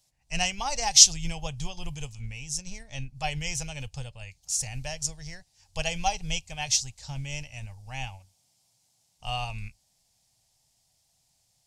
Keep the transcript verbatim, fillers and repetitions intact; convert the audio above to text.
And I might actually, you know what, do a little bit of a maze in here. And by maze, I'm not going to put up like sandbags over here. But I might make them actually come in and around. Um,